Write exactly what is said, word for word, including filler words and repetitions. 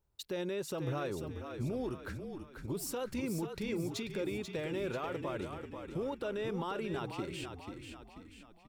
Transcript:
તેને સંભળાયું, મૂર્ખ, ગુસ્સાથી મુઠ્ઠી ઊંચી કરી તેણે રાડ પાડી, હું તને મારી નાખીશ.